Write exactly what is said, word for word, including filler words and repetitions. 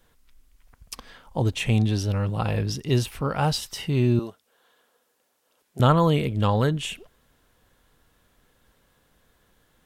all the changes in our lives, is for us to not only acknowledge